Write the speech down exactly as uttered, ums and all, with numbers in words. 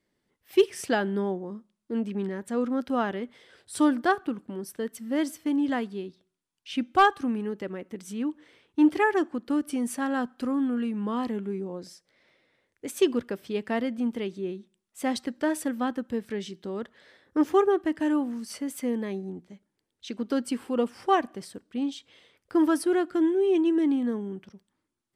Fix la nouă, în dimineața următoare, soldatul cu mustăți verzi veni la ei și patru minute mai târziu intrară cu toții în sala tronului marelui Oz. Desigur că fiecare dintre ei se aștepta să-l vadă pe vrăjitor în forma pe care o vusese înainte și cu toții fură foarte surprinși când văzură că nu e nimeni înăuntru.